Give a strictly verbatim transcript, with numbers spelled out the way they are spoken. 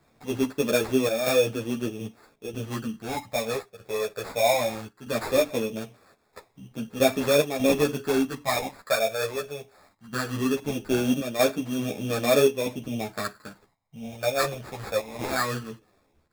do jeito que o Brasil é, eu duvido, eu duvido um pouco, talvez, porque o pessoal é tudo acéfalo, né? Já fizeram uma média do Q I do país, cara, a maioria do brasileiro com Q I menor que de um menor ou igual que de um macaco, cara. Não é mentira, não é hoje.